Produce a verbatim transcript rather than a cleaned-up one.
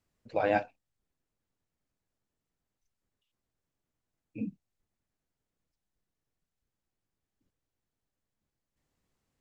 يطلع يعني.